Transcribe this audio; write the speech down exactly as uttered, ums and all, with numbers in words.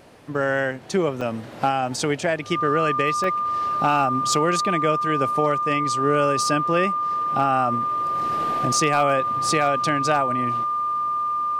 Remember two of them, um, so we tried to keep it really basic. Um, so we're just going to go through the four things really simply, um, and see how it see how it turns out when you